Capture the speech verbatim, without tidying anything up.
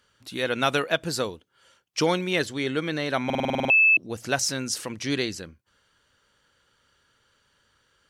to yet another episode. Join me as we illuminate a with lessons from Judaism.